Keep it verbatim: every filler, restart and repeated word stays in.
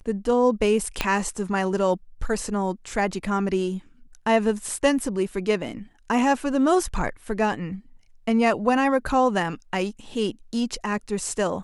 the dull bass cast of my little personal tragicomedy I have ostensibly forgiven, I have for the most part forgotten, and yet when I recall them, I hate each actor still.